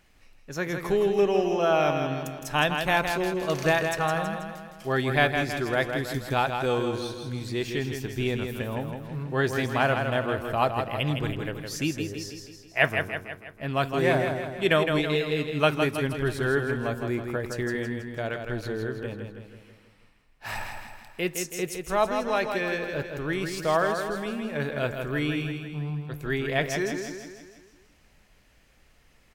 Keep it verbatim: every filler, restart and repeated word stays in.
It's like it's a like cool, a cool little um, time, time capsule, capsule of that time, where you have these directors who got those musicians to be in a film, whereas they might have never thought that anybody would ever see this, ever. And luckily, yeah. you know, we, it, it, luckily it's been preserved, and luckily Criterion got it preserved. And it's it's probably like a, a three stars for me, a, a three or three X's.